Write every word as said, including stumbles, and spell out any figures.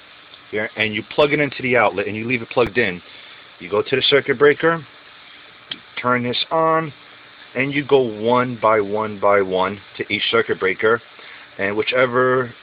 here, and you plug it into the outlet, and you leave it plugged in. You go to the circuit breaker, turn this on, and you go one by one by one to each circuit breaker, and whichever